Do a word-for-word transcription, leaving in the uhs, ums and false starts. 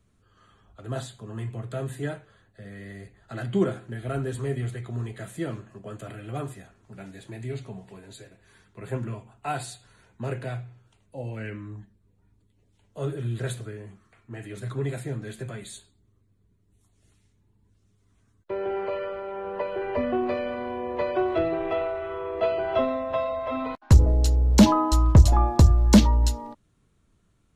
Además, con una importancia eh, a la altura de grandes medios de comunicación en cuanto a relevancia. Grandes medios como pueden ser, por ejemplo, As, Marca o, eh, o el resto de medios de comunicación de este país.